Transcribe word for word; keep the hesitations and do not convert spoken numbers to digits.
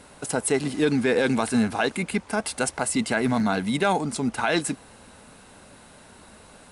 dass tatsächlich irgendwer irgendwas in den Wald gekippt hat. Das passiert ja immer mal wieder und zum Teil sind